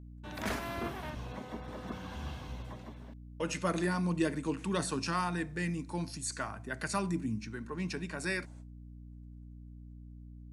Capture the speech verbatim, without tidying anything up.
Oggi parliamo di agricoltura sociale e beni confiscati a Casal di Principe, in provincia di Caserta.